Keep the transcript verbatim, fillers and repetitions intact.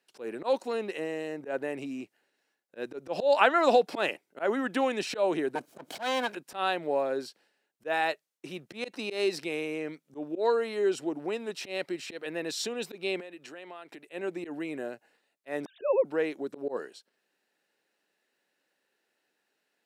played in Oakland, and uh, then he, uh, the, the whole, I remember the whole plan, right? We were doing the show here. The, the plan at the time was that he'd be at the A's game, the Warriors would win the championship, and then as soon as the game ended, Draymond could enter the arena and celebrate with the Warriors.